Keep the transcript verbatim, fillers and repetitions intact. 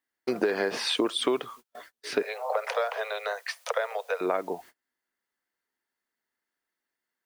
de sur-sur se encuentra en un extremo del lago.